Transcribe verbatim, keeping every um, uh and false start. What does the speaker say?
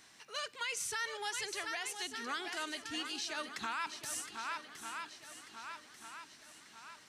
Look, my son Look, wasn't my son arrested wasn't drunk arrested on the T V show Cops. Cop, cop, cop, cop, cop.